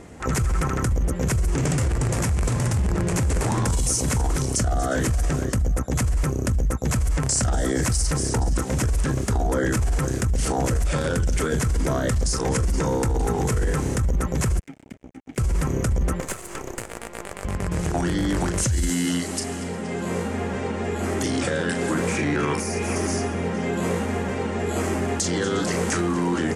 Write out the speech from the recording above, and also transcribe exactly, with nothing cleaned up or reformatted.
Till the good